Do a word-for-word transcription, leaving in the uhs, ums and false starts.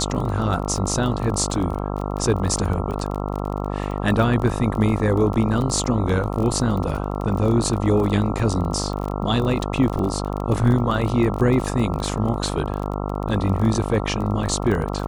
strong hearts and sound heads too, said Mister Herbert. And I bethink me there will be none stronger or sounder than those of your young cousins, my late pupils, of whom I hear brave things from Oxford, and in whose affection my spirit